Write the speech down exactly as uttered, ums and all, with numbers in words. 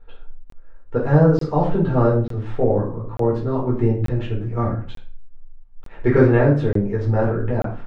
that as oftentimes the form accords not with the intention of the art, because in answering is matter deaf,